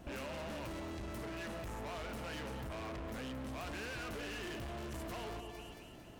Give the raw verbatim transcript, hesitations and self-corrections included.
Я триумфальною аркой победы стал